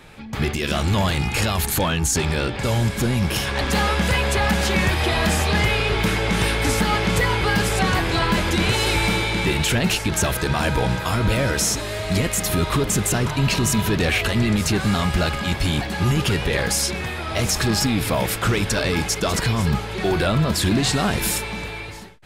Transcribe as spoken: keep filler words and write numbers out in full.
Mit ihrer neuen, kraftvollen Single Don't Think. Den Track gibt's auf dem Album Our Bears. Jetzt für kurze Zeit inklusive der streng limitierten Unplugged-E P Naked Bears. Exklusiv auf Creator aid Punkt com oder natürlich live.